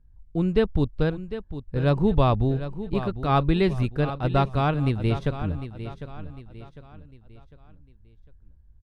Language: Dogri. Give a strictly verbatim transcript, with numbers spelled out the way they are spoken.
उं'दे पुत्तर रघु बाबू इक काबिले-जिकर अदाकार निर्देशक न।